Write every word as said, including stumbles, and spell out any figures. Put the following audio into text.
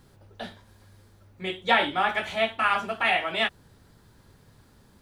เม็ดใหญ่มากกระแทกตาฉันจะแตกแล้วเนี่ย